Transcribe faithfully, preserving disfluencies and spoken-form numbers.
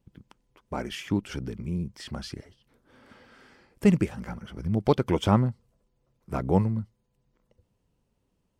του Παρισιού, του Σεντενή, τι σημασία έχει. Δεν υπήρχαν κάμερες, παιδί μου. Οπότε κλωτσάμε, δαγκώνουμε.